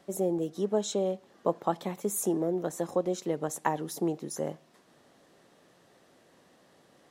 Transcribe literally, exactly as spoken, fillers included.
زندگی باشه با پاکت سیمان واسه خودش لباس عروس میدوزه.